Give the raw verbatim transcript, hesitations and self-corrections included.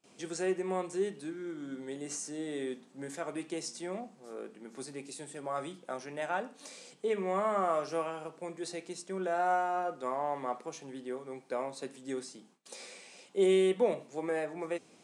Je vous avais demandé de me laisser, de me faire des questions, euh, de me poser des questions sur ma vie en général. Et moi, j'aurai répondu à ces questions-là dans ma prochaine vidéo, donc dans cette vidéo-ci. Et bon, vous m'avez...